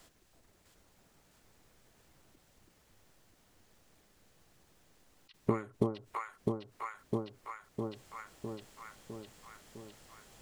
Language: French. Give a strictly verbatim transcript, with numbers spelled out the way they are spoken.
Ouais, ouais, ouais, ouais, ouais, ouais, ouais, ouais, ouais, ouais, ouais,